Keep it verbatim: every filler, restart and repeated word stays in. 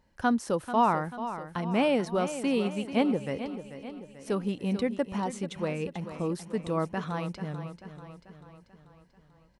Come so far, I may as well see the end of it. So he entered the passageway and closed the door behind him.